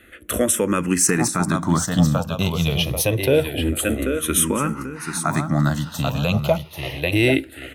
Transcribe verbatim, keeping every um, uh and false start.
Transforma Bruxelles, espace de coworking et Innovation Center, ce soir, avec mon invité Lenka et